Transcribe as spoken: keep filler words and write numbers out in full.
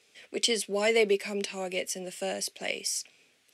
which is why they become targets in the first place.